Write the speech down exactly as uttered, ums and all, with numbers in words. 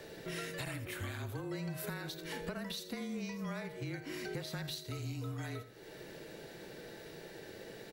And I'm traveling fast, but I'm staying right here. Yes, I'm staying right